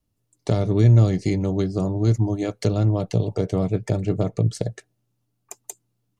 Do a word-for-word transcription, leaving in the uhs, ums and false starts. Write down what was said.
Darwin oedd un o wyddonwyr mwyaf dylanwadol y bedwaredd ganrif ar bymtheg.